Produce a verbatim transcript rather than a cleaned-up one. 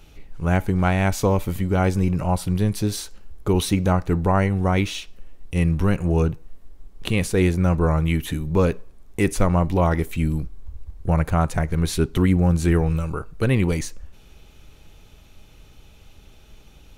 Laughing my ass off. If you guys need an awesome dentist, go see Doctor Brian Reich in Brentwood. Can't say his number on YouTube, but it's on my blog if you want to contact him. It's a three one zero number. But anyways,